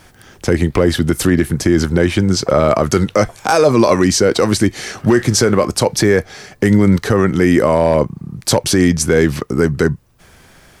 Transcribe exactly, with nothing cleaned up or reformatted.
taking place with the three different tiers of nations. Uh, I've done a hell of a lot of research. Obviously, we're concerned about the top tier. England currently are top seeds. They've they've, they've